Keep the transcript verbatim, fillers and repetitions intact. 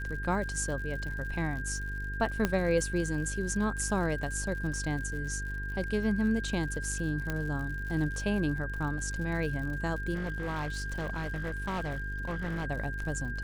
regard to Sylvia to her parents, but for various reasons he was not sorry that circumstances had given him the chance of seeing her alone and obtaining her promise to marry him without being obliged to tell either her father or her mother at present.